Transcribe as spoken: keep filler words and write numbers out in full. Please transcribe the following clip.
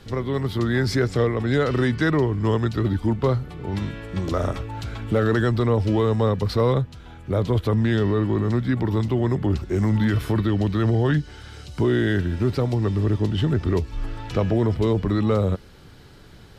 Para toda nuestra audiencia hasta la mañana, reitero nuevamente las disculpas. La, la garganta no ha jugado más pasada, la tos también a lo largo de la noche y por tanto, bueno, pues en un día fuerte como tenemos hoy, pues no estamos en las mejores condiciones, pero tampoco nos podemos perder la...